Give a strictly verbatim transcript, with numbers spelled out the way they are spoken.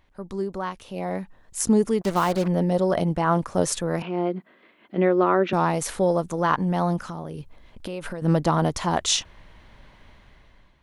her blue-black hair smoothly divided in the middle and bound close to her head, and her large eyes full of the Latin melancholy gave her the Madonna touch.